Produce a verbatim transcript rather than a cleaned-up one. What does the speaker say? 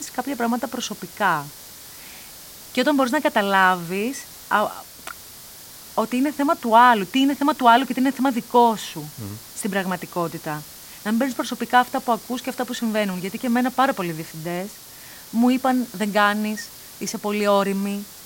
κάποια πράγματα προσωπικά. Και όταν μπορείς να καταλάβεις α, ότι είναι θέμα του άλλου, τι είναι θέμα του άλλου και τι είναι θέμα δικό σου mm. στην πραγματικότητα. Να μην παίρνεις προσωπικά αυτά που ακούς και αυτά που συμβαίνουν. Γιατί και εμένα πάρα πολλοί διευθυντές μου είπαν δεν κάνεις, είσαι πολύ ώριμη,